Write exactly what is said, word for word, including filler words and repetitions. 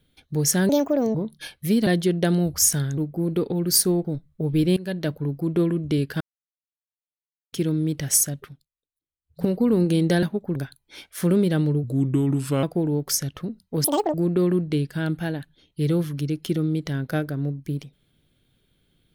Bw'osanga enkulungo viira gy'oddamu okusanga oluguudo olusooka obeerenga dda ku luguudo oludda eka kilomita ssatu. Ku nkulungo endala kukulunga fulumira mu luguudo oluvaako olwokusatu osigale ku luguudo oludda e Kampala era ovugire kilomita nkaaga mu bbiri.